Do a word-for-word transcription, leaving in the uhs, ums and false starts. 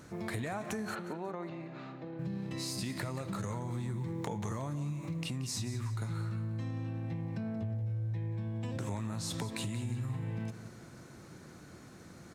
клятих ворогів, стікала кров'ю по броні кінцівках, вона спокійно